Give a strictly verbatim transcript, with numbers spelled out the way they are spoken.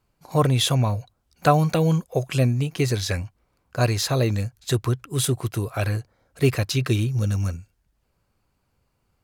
हरनि समाव डाउनटाउन अ'कलेन्डनि गेजेरजों गारि सालायनो जोबोद उसु-खुथु आरो रैखाथि गैयै मोनोमोन।